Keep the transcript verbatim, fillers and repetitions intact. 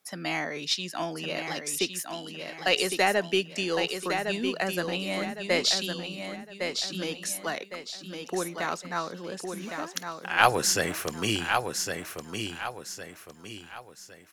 to marry. She's only to at marry. Like sixty. She's only at like, like is that a big deal like, is for that you as a man that she man, that she makes like forty thousand dollars less? Forty thousand dollars. I would say for me. I would say for me. I would say for me. I would say.